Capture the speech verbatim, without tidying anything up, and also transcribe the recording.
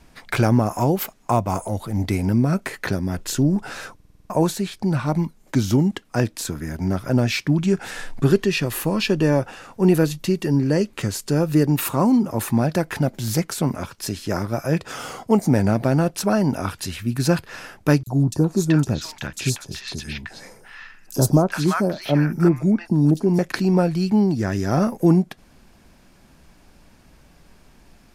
Klammer auf, aber auch in Dänemark, Klammer zu, Aussichten haben, gesund alt zu werden. Nach einer Studie britischer Forscher der Universität in Leicester werden Frauen auf Malta knapp sechsundachtzig Jahre alt und Männer beinahe zweiundachtzig. Wie gesagt, bei guter Gesundheitsstatistik gesehen. Das mag sicher am nur guten Mittelmeerklima liegen, ja, ja, und